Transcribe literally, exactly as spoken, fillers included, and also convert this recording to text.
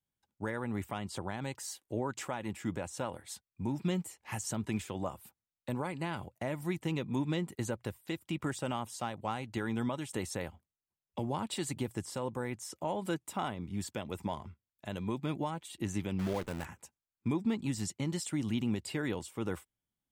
Rare and refined ceramics, or tried and true bestsellers, Movement has something she'll love. And right now, everything at Movement is up to fifty percent off site-wide during their Mother's Day sale. A watch is a gift that celebrates all the time you spent with Mom. And a Movement watch is even more than that. Movement uses industry-leading materials for their